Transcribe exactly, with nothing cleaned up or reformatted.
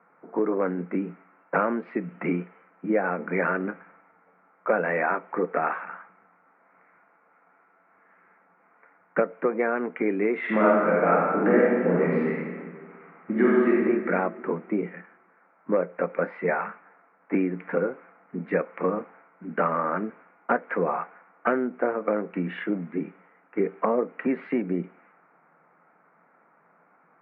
कुर्वन्ति तां सिद्धि या ज्ञान कलया कृताः। तत्वज्ञान के लेश मात्र का उदय होने से जो सिद्धि प्राप्त होती है वह तपस्या, तीर्थ, जप, दान अथवा अंतःकरण की शुद्धि के और किसी भी